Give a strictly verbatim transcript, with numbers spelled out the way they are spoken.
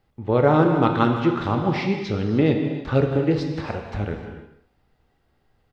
وٲران مکانچہِ خاموشی ژٲنۍ مےٚ تھٔر کنڈِس تھرٕ تھرٕ۔